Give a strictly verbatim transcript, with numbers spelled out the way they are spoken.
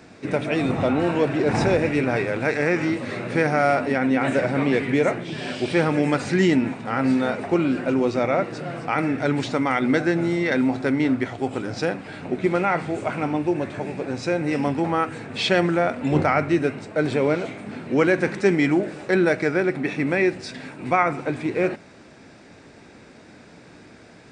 بتفعيل القانون وبإرساء هذه الهيئة. الهيئة هذه فيها يعني عندها أهمية كبيرة وفيها ممثلين عن كل الوزارات، عن المجتمع المدني المهتمين بحقوق الإنسان. وكما نعرفوا احنا منظومة حقوق الإنسان هي منظومة شاملة متعددة الجوانب ولا تكتمل إلا كذلك بحماية بعض الفئات.